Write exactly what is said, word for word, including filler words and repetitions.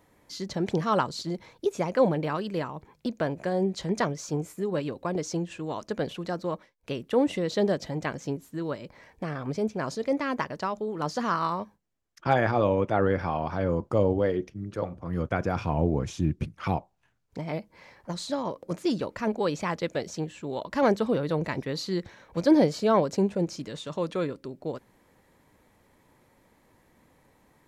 是陈品皓老师一起来跟我们聊一聊一本跟成长型思维有关的新书哦。这本书叫做《给中学生的成长型思维》。那我们先请老师跟大家打个招呼。老师好。嗨 ，Hello， 大瑞好，还有各位听众朋友，大家好，我是品皓。哎，老师哦，我自己有看过一下这本新书哦，看完之后有一种感觉是，我真的很希望我青春期的时候就有读过。